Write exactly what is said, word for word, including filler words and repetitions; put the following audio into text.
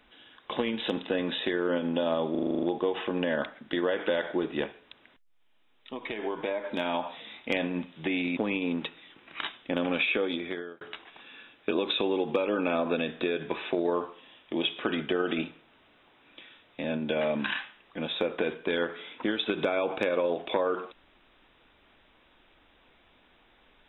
clean some things here, and uh, we'll go from there. Be right back with you. Okay, we're back now, and the cleaned, and I'm going to show you here. It looks a little better now than it did before. It was pretty dirty, and um, I'm going to set that there. Here's the dial pad all apart.